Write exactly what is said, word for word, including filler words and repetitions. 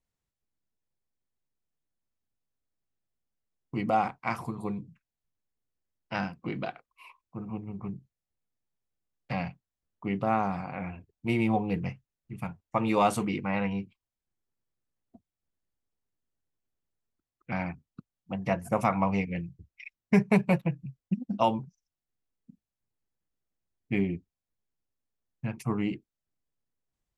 กุยบ้าอ่ะคุณคุณอ่ากุยบ้าคุณคุณคุณคุณอ่ากุยบ้าอ่ามีมีวงเงินไหมที่ฟังฟังยูอาโซบีไหมอะไรอย่างงี้อ่ามันกันก็ฟังบางเพลงกันอมคือนาทริ